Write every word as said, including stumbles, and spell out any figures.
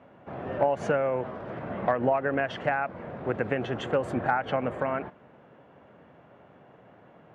Also, our logger mesh cap with the vintage Filson patch on the front.